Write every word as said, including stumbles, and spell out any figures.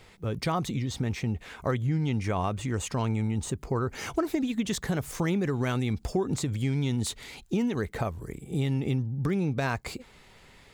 uh, jobs that you just mentioned are union jobs. You're a strong union supporter. I wonder if maybe you could just kind of frame it around the importance of unions in the recovery, in, in bringing back